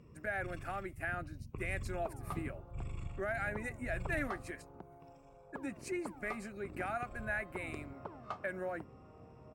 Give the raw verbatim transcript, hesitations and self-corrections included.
It's bad when Tommy Townsend's dancing off the field, right? I mean, yeah, they were just, the Chiefs basically got up in that game and were like,